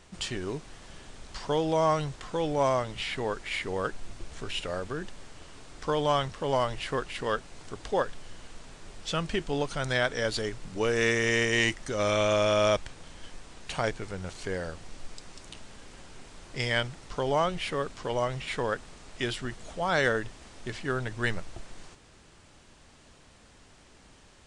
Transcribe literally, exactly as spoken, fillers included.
two, prolong, prolong, short, short for starboard, prolong, prolong, short, short for port. Some people look on that as a wake up type of an affair. And prolong, short, prolong, short is required if you're in agreement.